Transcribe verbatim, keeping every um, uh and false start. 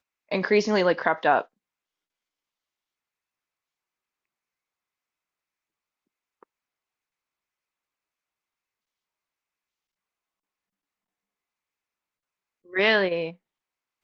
increasingly like crept up. Really?